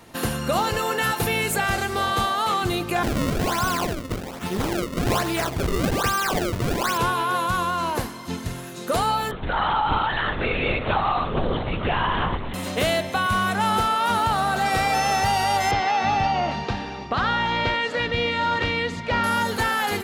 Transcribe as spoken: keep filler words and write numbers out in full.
Con una fisarmonica con solamente musica e parole. Paese mio riscalda il